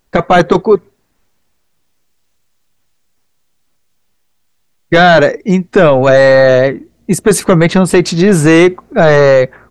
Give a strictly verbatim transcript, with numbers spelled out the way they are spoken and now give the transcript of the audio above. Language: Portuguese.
Capaz, tô com... Cara, então, é... especificamente eu não sei te dizer é,